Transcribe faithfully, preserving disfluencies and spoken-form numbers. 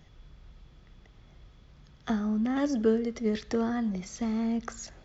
а у нас будет виртуальный секс